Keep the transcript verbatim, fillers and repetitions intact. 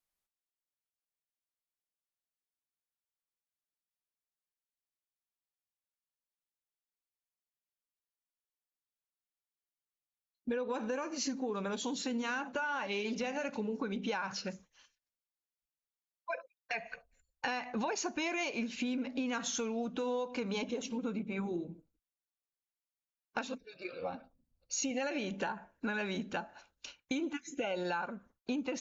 Me lo guarderò di sicuro, me lo son segnata e il genere comunque mi piace. Poi, ecco, eh, vuoi sapere il film in assoluto che mi è piaciuto di più? Adesso te lo dico, guarda. Sì, nella vita, nella vita. Interstellar.